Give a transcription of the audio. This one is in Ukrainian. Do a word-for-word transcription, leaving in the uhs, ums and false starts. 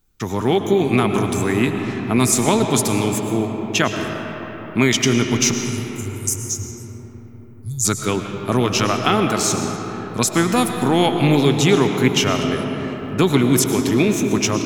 Цього року на Бродвеї анонсували постановку «Чаплін». Ми щойно почули мюзикл Роджера Андерсона розповідав про молоді роки Чарлі до голлівудського тріумфу початку